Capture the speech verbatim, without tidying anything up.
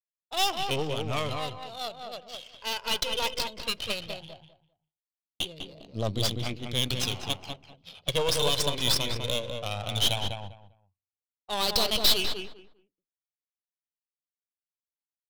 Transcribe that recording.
Oh, oh I know. Oh, oh, oh. Uh, I do like Kung Fu Panda. Yeah, yeah. Love me some Kung Fu Panda too. Okay, what's the last song you sang uh, in the shower? Oh, I don't actually...